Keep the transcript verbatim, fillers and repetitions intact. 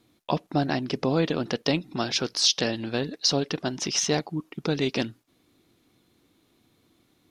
Ob man ein Gebäude unter Denkmalschutz stellen will, sollte man sich sehr gut überlegen.